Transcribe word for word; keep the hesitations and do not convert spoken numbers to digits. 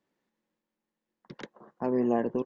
Abelardo